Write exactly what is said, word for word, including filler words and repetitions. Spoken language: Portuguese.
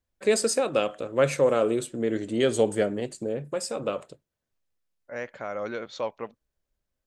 A criança se adapta. Vai chorar ali os primeiros dias, obviamente, né? Mas se adapta. É, cara, olha só, pra